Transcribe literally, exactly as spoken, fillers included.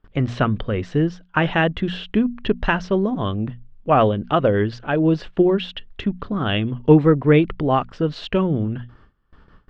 In some places I had to stoop to pass along, while in others I was forced to climb over great blocks of stone.